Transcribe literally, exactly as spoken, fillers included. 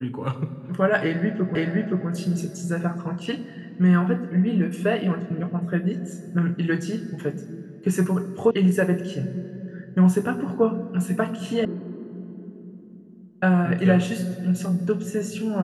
Lui, quoi. Voilà et lui peut et lui peut continuer ses petites affaires tranquilles, mais en fait, lui, il le fait et on le comprend très vite, même il le dit, en fait, que c'est pour pro Élisabeth Kim. Mais on sait pas pourquoi, on sait pas qui elle Heu, il a OK. juste une sorte d'obsession,